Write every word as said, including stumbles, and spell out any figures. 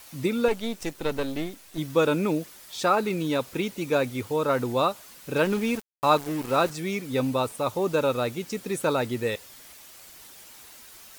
ದಿಲ್ಲಗಿ ಚಿತ್ರದಲ್ಲಿ ಇಬ್ಬರನ್ನೂ ಶಾಲಿನಿಯ ಪ್ರೀತಿಗಾಗಿ ಹೋರಾಡುವ ರಣವೀರ್ ಹಾಗೂ ರಾಜ್ವೀರ್ ಎಂಬ ಸಹೋದರರಾಗಿ ಚಿತ್ರಿಸಲಾಗಿದೆ.